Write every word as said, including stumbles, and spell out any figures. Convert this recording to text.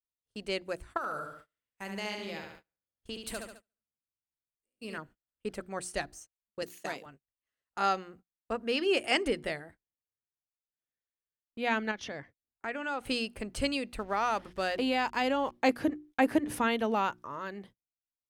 he did with her, and then yeah. he took, you know, he took more steps with that right. one. Um, but maybe it ended there. Yeah, I'm not sure. I don't know if he continued to rob, but yeah, I don't. I couldn't. I couldn't find a lot on